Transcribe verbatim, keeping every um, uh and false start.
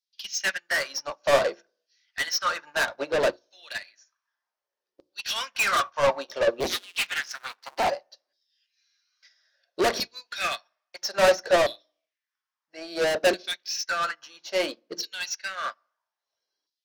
It's seven days, not five. And it's not even that. We got like four days. We can't gear up for a week long. You're giving us a week to do it. Lucky Woo car. It's a nice car. The uh, Benefactor Starling G T. It's a nice car.